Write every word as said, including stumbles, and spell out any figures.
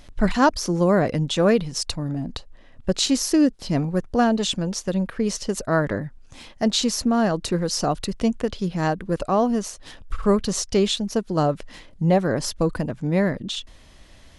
Perhaps Laura enjoyed his torment, but she soothed him with blandishments that increased his ardor, and she smiled to herself to think that he had, with all his protestations of love, never spoken of marriage.